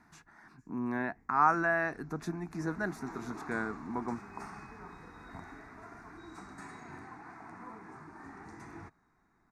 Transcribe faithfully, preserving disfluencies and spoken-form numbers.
ale to czynniki zewnętrzne troszeczkę mogą...